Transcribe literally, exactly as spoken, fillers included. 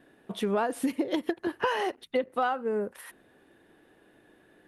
Tu vois? C'est je sais pas me